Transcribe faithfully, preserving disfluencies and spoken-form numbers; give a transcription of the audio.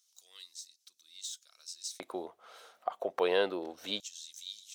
coins e tudo isso, cara. Às vezes fico acompanhando vídeos e vídeos